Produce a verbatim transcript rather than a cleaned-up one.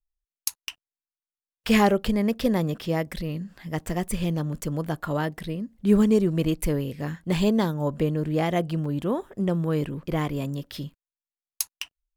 Kĩharo kĩnene kĩna nyeki ya green, gatagatĩ hena mũtĩ mũthaka wa green, riũa nĩ riumĩrĩte wega, na hena ng'ombe noru ya rangi mũirũ na mwerũ ĩrarĩa nyeki.